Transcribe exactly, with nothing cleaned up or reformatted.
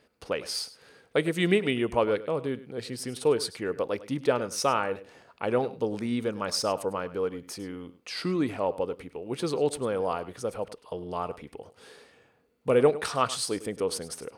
place. Like, if you meet me, you'll probably be like, oh, dude, she seems totally secure. But, like, deep down inside, I don't believe in myself or my ability to truly help other people, which is ultimately a lie because I've helped a lot of people. But I don't consciously think those things through.